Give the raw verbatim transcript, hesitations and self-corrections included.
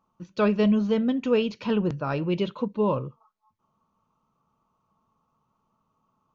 Doedden nhw ddim yn dweud celwyddau wedi'r cwbl.